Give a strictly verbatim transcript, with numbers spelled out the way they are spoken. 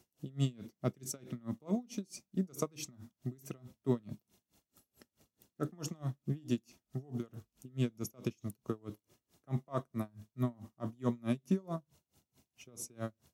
имеет отрицательную плавучесть и достаточно быстро тонет. Как можно видеть, воблер имеет достаточно такое вот компактное, но объемное тело. Сейчас я